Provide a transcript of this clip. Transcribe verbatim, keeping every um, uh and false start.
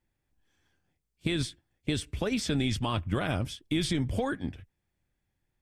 His his place in these mock drafts is important.